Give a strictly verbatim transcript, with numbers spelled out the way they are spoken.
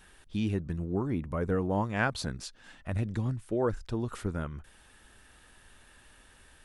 He had been worried by their long absence, and had gone forth to look for them.